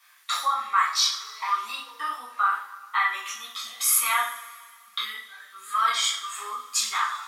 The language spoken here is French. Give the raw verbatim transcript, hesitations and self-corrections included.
trois matchs en Ligue Europa avec l'équipe serbe de Vojvodina.